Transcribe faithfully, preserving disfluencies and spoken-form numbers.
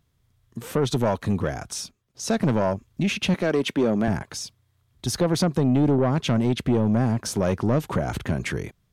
First of all, congrats. Second of all, you should check out H B O Max. Discover something new to watch on H B O Max like Lovecraft Country.